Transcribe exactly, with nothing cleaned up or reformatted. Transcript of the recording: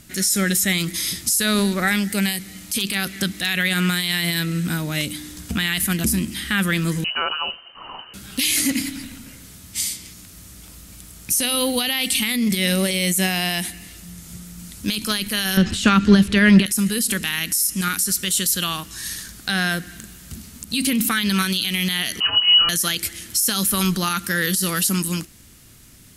This sort of thing. So I'm going to take out the battery on my I M. Oh, wait. My iPhone doesn't have removable. So what I can do is uh, make like a shoplifter and get some booster bags. Not suspicious at all. Uh, you can find them on the internet as like cell phone blockers, or some of them